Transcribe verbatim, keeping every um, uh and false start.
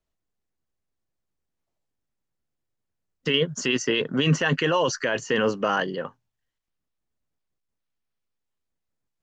Sì, sì, sì, vinse anche l'Oscar se non sbaglio.